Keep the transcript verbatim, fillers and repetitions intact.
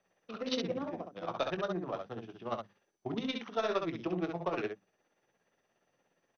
힘드시긴 한 것 같아요. 아까 헬마님도 말씀해 주셨지만 본인이 투자해가지고 이 정도의 성과를 내